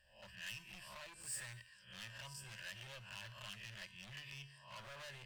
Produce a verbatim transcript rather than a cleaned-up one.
of ninety-five percent when it comes to the regular bad content like nudity or whether the